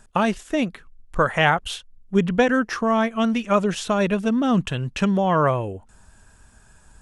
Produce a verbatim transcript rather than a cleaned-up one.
I think, perhaps, we'd better try on the other side of the mountain tomorrow."